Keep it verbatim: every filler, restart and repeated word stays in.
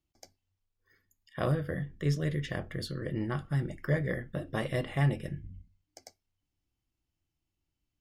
However, these later chapters were written not by McGregor, but by Ed Hannigan.